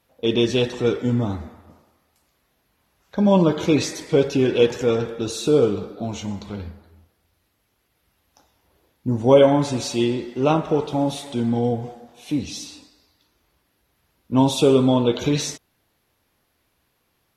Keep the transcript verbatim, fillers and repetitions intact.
et des êtres humains. Comment le Christ peut-il être le seul engendré? Nous voyons ici l'importance du mot « fils ». Non seulement le Christ